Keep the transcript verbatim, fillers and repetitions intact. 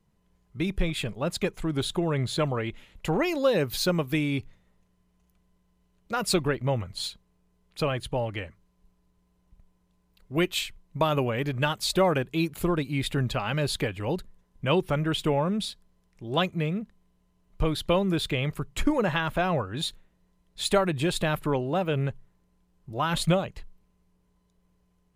Be patient. Let's get through the scoring summary to relive some of the not-so-great moments tonight's ball game, which, by the way, did not start at eight thirty Eastern Time as scheduled. No thunderstorms, lightning, postponed this game for two and a half hours, started just after eleven last night.